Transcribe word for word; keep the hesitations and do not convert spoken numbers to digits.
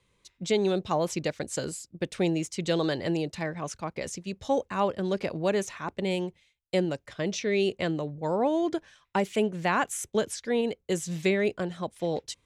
genuine policy differences between these two gentlemen and the entire House caucus. If you pull out and look at what is happening in the country and the world, I think that split screen is very unhelpful to